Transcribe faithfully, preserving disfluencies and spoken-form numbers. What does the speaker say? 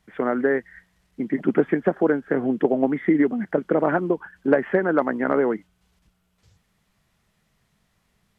personal de Instituto de Ciencias Forenses junto con Homicidio van a estar trabajando la escena en la mañana de hoy.